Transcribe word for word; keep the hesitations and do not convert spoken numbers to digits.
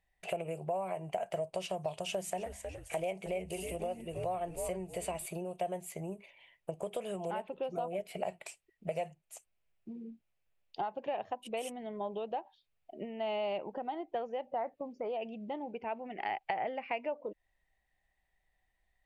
كانوا بيكبروا عند تلتاشر اربعتاشر سنة. حاليا تلاقي البنت والولد بيكبروا عند سن تسع سنين وثمان سنين من كتر على الهرمونات فكرة صح. والكيماويات في الأكل بجد. مم. على فكرة أخدت بالي من الموضوع ده، إن وكمان التغذية بتاعتهم سيئة جدا وبيتعبوا من أ- أقل حاجة، وكل